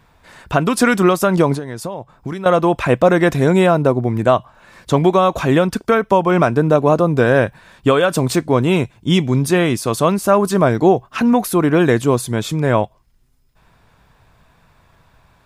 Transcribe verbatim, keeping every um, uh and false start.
반도체를 둘러싼 경쟁에서 우리나라도 발빠르게 대응해야 한다고 봅니다. 정부가 관련 특별법을 만든다고 하던데 여야 정치권이 이 문제에 있어선 싸우지 말고 한 목소리를 내주었으면 싶네요.